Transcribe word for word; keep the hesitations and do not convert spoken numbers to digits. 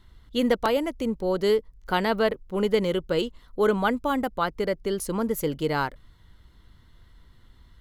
இந்தப் பயணத்தின் போது, கணவர் புனித நெருப்பை ஒரு மண்பாண்ட பாத்திரத்தில் சுமந்து செல்கிறார்.